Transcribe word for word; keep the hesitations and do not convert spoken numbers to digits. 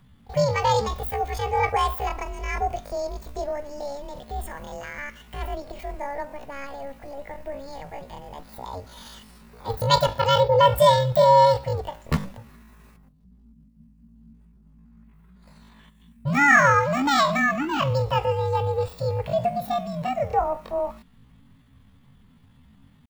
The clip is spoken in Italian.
Qui magari mentre stavo facendo la quest l'abbandonavo perché mi chiudevo nelle, nelle, che so, nella casa di Grifondoro a guardare quello di Corvo Nero, quello di Daniel sei. E ti metti a parlare con la gente, quindi perdo tempo. No, non è, no, non è ambientato negli anni del film, credo che sia ambientato dopo.